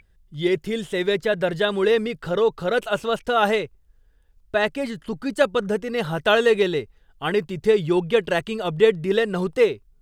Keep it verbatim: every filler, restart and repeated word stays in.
येथील सेवेच्या दर्जामुळे मी खरोखरच अस्वस्थ आहे. पॅकेज चुकीच्या पद्धतीने हाताळले गेले आणि तिथे योग्य ट्रॅकिंग अपडेट दिले नव्हते.